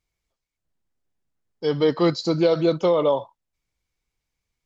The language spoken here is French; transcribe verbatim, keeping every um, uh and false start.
Eh ben écoute, je te dis à bientôt alors.